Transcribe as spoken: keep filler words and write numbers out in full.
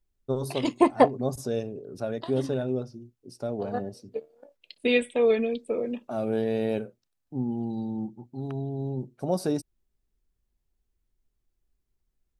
No, son, algo- no sé, sabía que iba a ser algo así. Está bueno así. Sí, está bueno, está bueno. A ver, mm, mm, ¿cómo se dice?